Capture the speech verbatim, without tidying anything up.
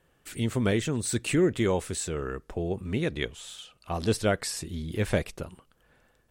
Information Security Officer på Medius alldeles strax i effekten.